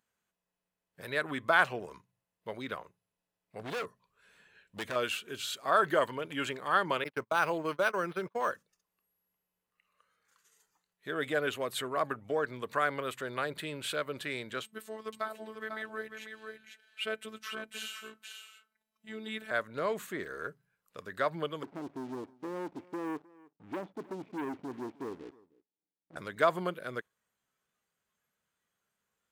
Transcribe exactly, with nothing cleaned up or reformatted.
And yet we battle them. Well, we don't. Well, we do. Because it's our government using our money to battle the veterans in court. Here again is what Sir Robert Borden, the Prime Minister in nineteen seventeen, just before the Battle of Vimy Ridge, said to the troops, "You need have no fear that the government and the country will fail to show just appreciation of your service. And the government and the